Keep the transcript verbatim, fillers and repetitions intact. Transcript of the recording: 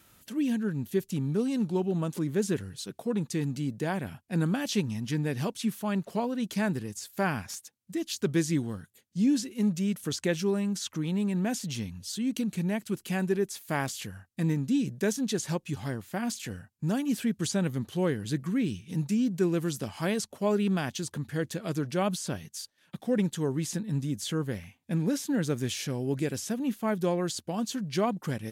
three hundred fifty million global monthly visitors, according to Indeed data, and a matching engine that helps you find quality candidates fast. Ditch the busy work. Use Indeed for scheduling, screening, and messaging so you can connect with candidates faster. And Indeed doesn't just help you hire faster. ninety-three percent of employers agree Indeed delivers the highest quality matches compared to other job sites, according to a recent Indeed survey. And listeners of this show will get a seventy-five dollars sponsored job credit